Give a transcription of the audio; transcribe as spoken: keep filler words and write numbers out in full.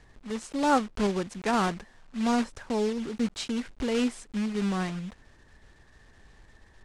This love towards God must hold the chief place in the mind.